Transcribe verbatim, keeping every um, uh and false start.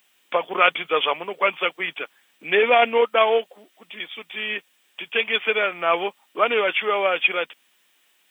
pakuratidza zvamunokwanisa kuita. Nevanodawo kuti isu titengeserana navo vane vachiuya vachirati